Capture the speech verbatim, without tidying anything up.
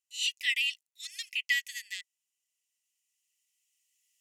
ഈ കടയിൽ ഒന്നും കിട്ടാത്തതെന്ന്